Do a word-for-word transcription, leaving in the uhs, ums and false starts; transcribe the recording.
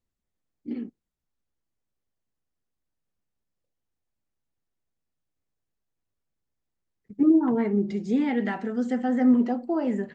Não é muito dinheiro, dá para você fazer muita coisa.